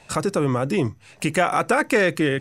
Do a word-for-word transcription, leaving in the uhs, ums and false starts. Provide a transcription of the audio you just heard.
חטאת במאדים. כי אתה כ...